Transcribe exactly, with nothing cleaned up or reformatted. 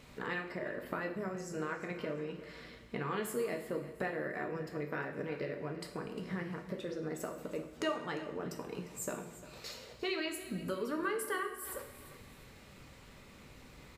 I don't care. Five pounds is not gonna kill me. And honestly, I feel better at one twenty-five than I did at one twenty. I have pictures of myself that I don't like at one twenty. So anyways, those are my stats.